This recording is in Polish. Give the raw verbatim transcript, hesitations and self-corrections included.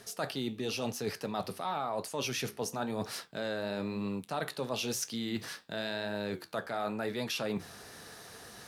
Z takich bieżących tematów, a otworzył się w Poznaniu e, targ towarzyski, e, taka największa im